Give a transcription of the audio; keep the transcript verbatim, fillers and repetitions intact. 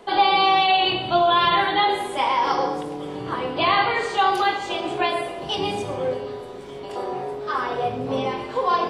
They flatter themselves. I never show much interest in this group. I admit I'm quite